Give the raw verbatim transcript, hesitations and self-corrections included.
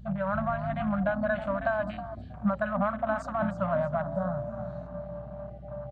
ਵਿਆਹਣ ਵਾਲੀਆਂ ਨੇ। ਮੁੰਡਾ ਮੇਰਾ ਛੋਟਾ ਜੀ, ਮਤਲਬ ਹੁਣ ਪਲੱਸ ਵਨ 'ਚ ਹੋਇਆ ਕਰਦਾ।